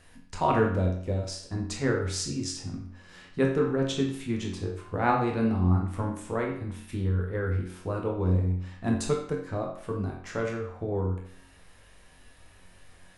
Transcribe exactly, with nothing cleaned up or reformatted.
Tottered that guest, and terror seized him. Yet the wretched fugitive rallied anon from fright and fear ere he fled away, and took the cup from that treasure hoard.